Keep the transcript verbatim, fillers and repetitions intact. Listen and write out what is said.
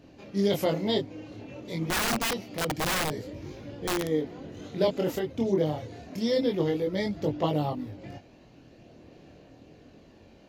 y de Fernet en grandes cantidades. Eh, la prefectura tiene los elementos para